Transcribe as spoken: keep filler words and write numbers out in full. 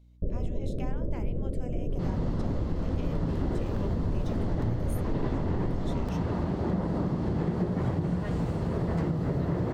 پژوهشگران در این مطالعه که در مجله علمی دیجیتال مدیسین منتشر شد